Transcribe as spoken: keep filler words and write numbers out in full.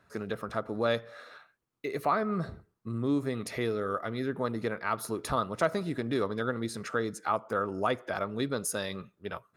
in a different type of way. If I'm moving Taylor, I'm either going to get an absolute ton, which I think you can do. I mean, there are going to be some trades out there like that. And we've been saying, you know,